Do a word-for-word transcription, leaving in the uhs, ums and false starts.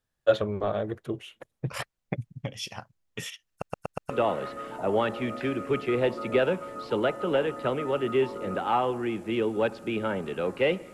عشان ما جبتوش. ماشي يا عم. dollars. I want you two to put your heads together, select a letter, tell me what it is, and I'll reveal what's behind it, okay?